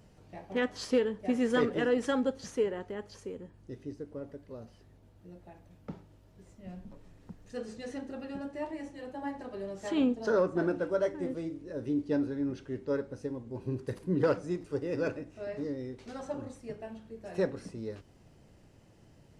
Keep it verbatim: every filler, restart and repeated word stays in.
Até à terceira. Fiz exame, era o exame da terceira, até à terceira. Eu fiz da quarta classe. Da quarta. A senhora. Portanto, o senhor sempre trabalhou na terra e a senhora também trabalhou na terra? Sim. Só ultimamente agora é que tive há vinte anos ali no escritório, passei uma, um tempo melhorzinho, foi agora. Foi. Mas não se aborrecia estar no escritório? Se aborrecia.